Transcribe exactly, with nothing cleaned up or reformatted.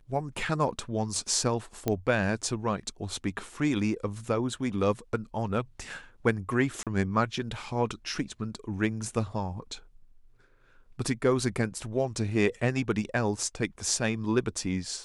One cannot one's self forbear to write or speak freely of those we love and honour, when grief from imagined hard treatment wrings the heart. But it goes against one to hear anybody else take the same liberties.